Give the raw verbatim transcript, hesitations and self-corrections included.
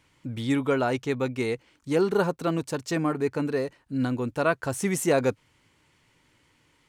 ಬೀರುಗಳ್ ಆಯ್ಕೆ ಬಗ್ಗೆ ಎಲ್ರ ಹತ್ರನೂ ಚರ್ಚೆ ಮಾಡ್ಬೇಕಂದ್ರೆ ನಂಗೊಂಥರ ಕಸಿವಿಸಿ ಆಗತ್ತೆ.